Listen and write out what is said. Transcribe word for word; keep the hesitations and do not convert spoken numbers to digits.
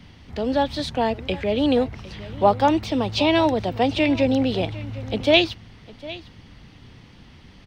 thumbs up, subscribe if you're already new. Welcome to my channel with Adventure and Journey Begin. In today's, in today's